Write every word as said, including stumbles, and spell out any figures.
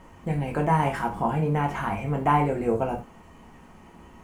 ยังไงก็ได้ครับขอให้นิน่าถ่ายให้มันได้เร็วๆก็แล้ว